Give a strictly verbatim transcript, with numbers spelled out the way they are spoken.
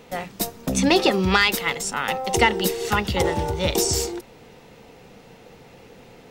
There. To make it my kind of song, it's gotta be funkier than this.